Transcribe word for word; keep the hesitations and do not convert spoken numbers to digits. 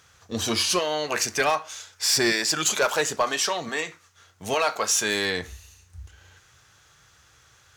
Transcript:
on se chambre, et cetera. C'est, c'est le truc, après, c'est pas méchant, mais voilà, quoi, c'est...